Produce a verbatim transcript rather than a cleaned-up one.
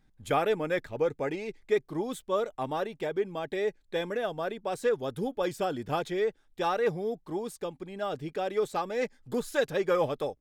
જ્યારે મને ખબર પડી કે ક્રૂઝ પર અમારી કેબિન માટે તેમણે અમારી પાસે વધુ પૈસા લીધા છે, ત્યારે હું ક્રૂઝ કંપનીના અધિકારીઓ સામે ગુસ્સે થઈ ગયો હતો.